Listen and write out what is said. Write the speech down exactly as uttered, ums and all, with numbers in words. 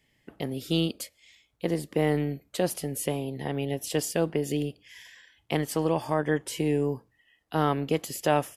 and the heat. It has been just insane. I mean, it's just so busy, and it's a little harder to um, get to stuff